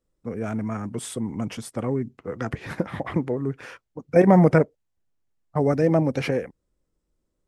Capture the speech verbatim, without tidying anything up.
يعني ما بص مانشستراوي غبي. بقول له دايما مت... هو دايما متشائم.